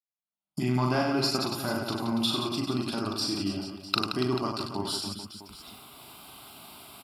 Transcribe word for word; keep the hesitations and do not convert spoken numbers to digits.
Il modello è stato offerto con un solo tipo di carrozzeria, torpedo quattro posti.